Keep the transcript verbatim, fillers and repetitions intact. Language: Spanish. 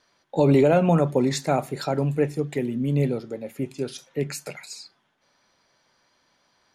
Obligar al monopolista a fijar un precio que elimine los beneficios extras.